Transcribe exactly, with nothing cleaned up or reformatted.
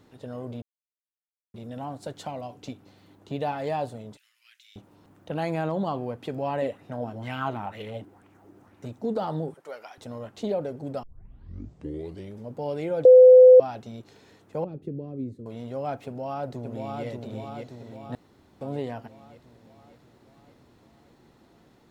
ကျွန်တော်တို့ဒီဒီtwo thousand sixteenလောက်အထိဒေတာအရဆိုရင်တနိုင်ငံလုံးမှာကိုပဲဖြစ်ပွားတဲ့နှုန်းကများလာတယ်ဒီကုသမှုအတွက်ကကျွန်တော်တို့ထိရောက်တဲ့ကုသပေါ်သေးမပေါ်သေးတော့ဟာဒီယောဂဖြစ်ပွားပြီဆိုရင်ယောဂဖြစ်ပွားသူတွေရဲ့ဒီသုံးဆယ်ရာခိုင်